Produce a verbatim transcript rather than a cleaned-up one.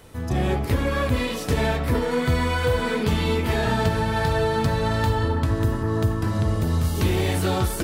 Der König der Könige, Jesus